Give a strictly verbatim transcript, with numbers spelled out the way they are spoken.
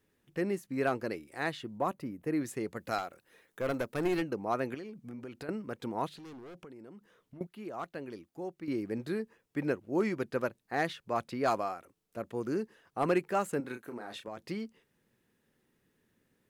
Tennis வீராங்கனை ash party தெரிவு செய்யப்பட்டார். கடந்த பனிரெண்டு மாதங்களில் விம்பிள்டன் மற்றும் ஆஸ்திரேலியன் ஓபன் எனும் முக்கிய ஆட்டங்களில் கோப்பையை வென்று பின்னர் ஓய்வு பெற்றவர் ஆஷ் பார்ட்டி ஆவார். தற்போது அமெரிக்கா சென்றிருக்கும் ஆஷ் பார்ட்டி